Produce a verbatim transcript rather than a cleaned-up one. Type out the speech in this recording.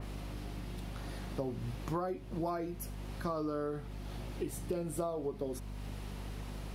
The bright white color, it stands out with those